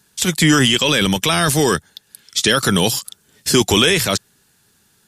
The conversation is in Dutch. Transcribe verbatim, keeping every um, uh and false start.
structuur hier al helemaal klaar voor. Sterker nog, veel collega's